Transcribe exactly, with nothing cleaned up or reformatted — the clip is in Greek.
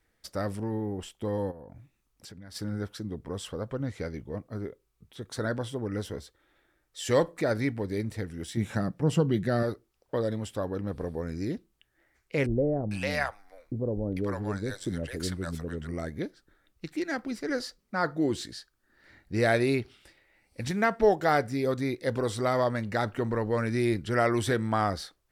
Σταύρου στο, σε μια συνέντευξη του πρόσφατα που είναι έχει αδικό. Ξανά είπα στο πολλές φορές. Σε οποιαδήποτε interviews είχα προσωπικά όταν ήμουν στο ΑΠΟΕΛ με προπονητή, ελέα μου οι προπονητές δεν παίξουν με αυτοκοντουλάκες, εκείνα που ήθελες να ακούσεις. Δηλαδή, έτσι να πω κάτι ότι επροσλάβαμε κάποιον προπονητή και λαλούσε εμάς